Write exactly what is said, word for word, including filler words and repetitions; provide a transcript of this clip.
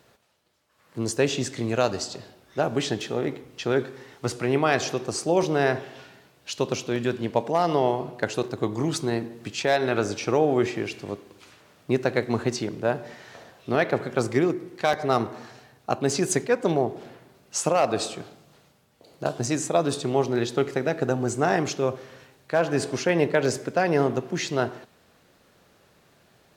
в настоящей искренней радости. Да, обычно человек, человек воспринимает что-то сложное, что-то, что идет не по плану, как что-то такое грустное, печальное, разочаровывающее, что вот не так, как мы хотим. Да? Но Яков как раз говорил, как нам относиться к этому с радостью. Да? Относиться с радостью можно лишь только тогда, когда мы знаем, что каждое искушение, каждое испытание, оно допущено